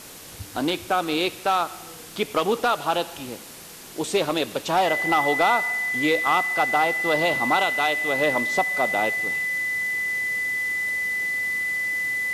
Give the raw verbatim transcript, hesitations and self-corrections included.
अनेकता में एकता की प्रभुता भारत की है, उसे हमें बचाए रखना होगा। ये आपका दायित्व है, हमारा दायित्व है, हम सबका दायित्व है।